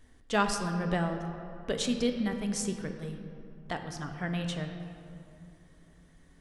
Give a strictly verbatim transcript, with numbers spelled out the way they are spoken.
Jocelyn rebelled, but she did nothing secretly. That was not her nature.